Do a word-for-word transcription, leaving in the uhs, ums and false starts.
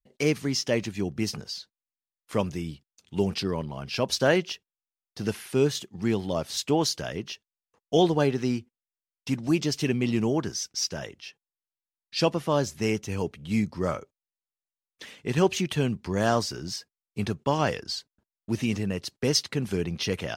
every stage of your business, from the launch your online shop stage to the first real-life store stage, all the way to the did we just hit a million orders stage. Shopify's there to help you grow. It helps you turn browsers into buyers with the internet's best converting checkout.